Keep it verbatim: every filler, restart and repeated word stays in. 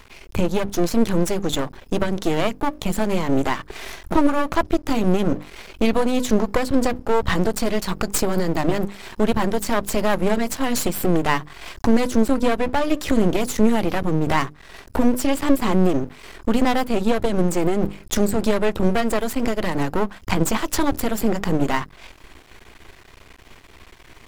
대기업 중심 경제구조, 이번 기회에 꼭 개선해야 합니다. 콩으로 커피타임님, 일본이 중국과 손잡고 반도체를 적극 지원한다면 우리 반도체 업체가 위험에 처할 수 있습니다. 국내 중소기업을 빨리 키우는 게 중요하리라 봅니다. 공칠삼사님, 우리나라 대기업의 문제는 중소기업을 동반자로 생각을 안 하고 단지 하청업체로 생각합니다.